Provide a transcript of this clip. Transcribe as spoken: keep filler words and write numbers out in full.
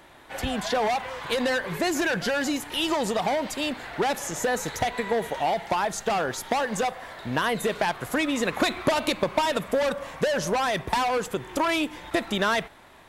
Teams show up in their visitor jerseys. Eagles are the home team. Refs assess a technical for all five starters. Spartans up nine zip after freebies and a quick bucket, but by the fourth, there's Ryan Powers for three fifty-nine.